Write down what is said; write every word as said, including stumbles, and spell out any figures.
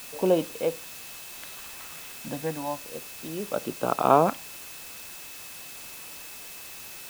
Calculate x. The value of x is theta A